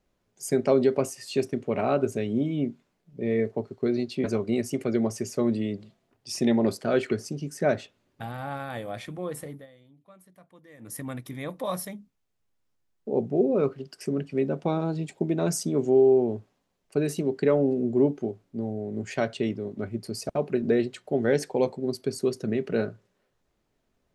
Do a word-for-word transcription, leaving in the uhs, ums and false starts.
sentar um dia pra assistir as temporadas aí, é, qualquer coisa a gente faz alguém assim, fazer uma sessão de, de cinema nostálgico assim, o que que você acha? Ah, eu acho boa essa ideia, hein? Quando você tá podendo? Semana que vem eu posso, hein? Pô, boa, eu acredito que semana que vem dá pra gente combinar assim, eu vou fazer assim, vou criar um, um grupo no, no chat aí do, na rede social, pra, daí a gente conversa e coloca algumas pessoas também pra